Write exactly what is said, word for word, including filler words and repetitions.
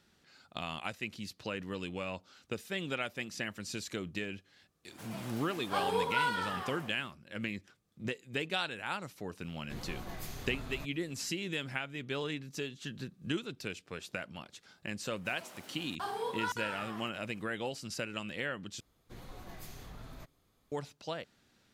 Uh, I think he's played really well. The thing that I think San Francisco did really well in the game was on third down. I mean, they, they got it out of fourth and one and two. They, they, you didn't see them have the ability to, to, to do the tush push that much. And so that's the key, is that I, want, I think Greg Olsen said it on the air, which is fourth play.